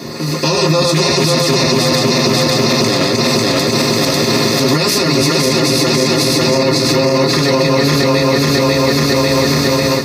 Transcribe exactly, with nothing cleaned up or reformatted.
The rest of the